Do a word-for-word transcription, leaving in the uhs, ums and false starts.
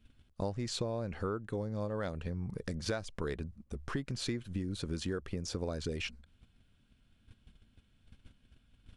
All he saw and heard going on around him exasperated the preconceived views of his European civilization.